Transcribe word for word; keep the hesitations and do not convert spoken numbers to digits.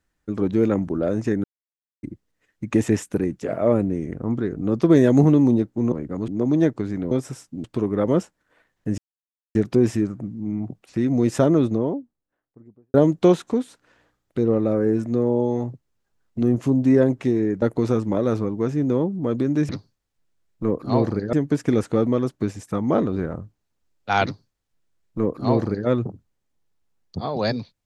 el rollo de la ambulancia y, no- y- y que se estrellaban. Y, hombre, nosotros veníamos unos muñecos, no, digamos, no muñecos, sino esos programas, en cierto decir, mm, sí, muy sanos, ¿no? Porque pues, eran toscos, pero a la vez no, no infundían que da cosas malas o algo así, ¿no? Más bien decían, lo, lo No, real siempre es que las cosas malas pues están mal, o sea, ¿sí? claro. Lo, lo No, real. no, bueno.